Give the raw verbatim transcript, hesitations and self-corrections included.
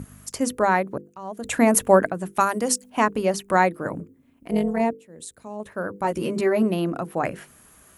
his bride with all the transport of the fondest, happiest bridegroom, and in raptures called her by the endearing name of wife.